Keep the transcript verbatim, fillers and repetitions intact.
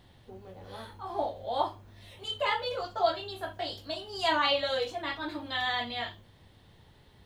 รู้เหมือนกันว่าโอ้โหนี่แก้มไม่รู้ตัวไม่มีสติไม่มีอะไรเลยใช่ไหมตอนทำงานเนี่ย